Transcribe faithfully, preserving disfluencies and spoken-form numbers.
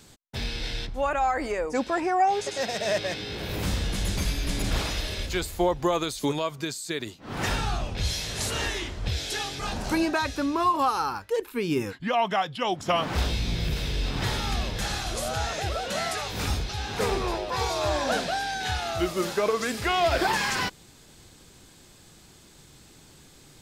What are you? Superheroes? Just four brothers who love this city. No! Sleep! Bringing back the mohawk. Good for you. Y'all got jokes, huh? This is gonna be good!